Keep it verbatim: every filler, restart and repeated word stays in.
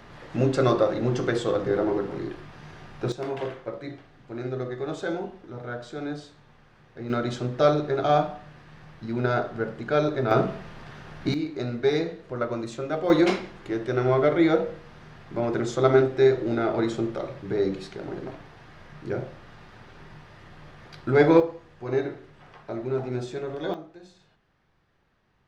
mucha nota y mucho peso al diagrama cuerpo libre. Entonces vamos a partir poniendo lo que conocemos, las reacciones. Hay una horizontal en A y una vertical en A, y en B, por la condición de apoyo que tenemos acá arriba, vamos a tener solamente una horizontal, B X que vamos a llamar, ¿ya? Luego poner algunas dimensiones relevantes.